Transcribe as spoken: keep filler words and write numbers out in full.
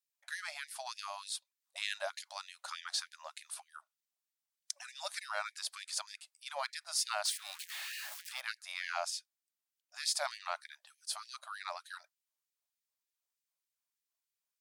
grab a handful of those and a couple of new comics I've been looking for. And I'm looking around at this point because I'm like, you know, I did this last week. I paid out the ass. This time I'm not going to do it. So I look around, I look around.